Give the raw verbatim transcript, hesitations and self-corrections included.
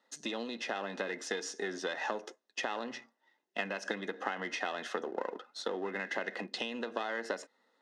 The only challenge that exists is a health challenge, and that's going to be the primary challenge for the world. So we're going to try to contain the virus. That's